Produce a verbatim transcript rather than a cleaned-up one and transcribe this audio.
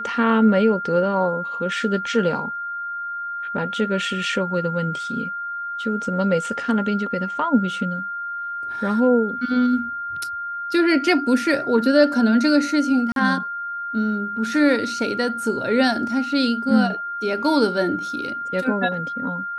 他没有得到合适的治疗，是吧？这个是社会的问题，就怎么每次看了病就给他放回去呢？然后，嗯，就是这不是，我觉得可能这个事情嗯它，嗯，不是谁的责任，它是一个嗯，结构的问题。结构的问题啊，